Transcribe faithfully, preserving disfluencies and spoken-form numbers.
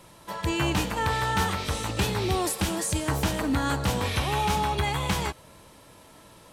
Il mostro si è fermato.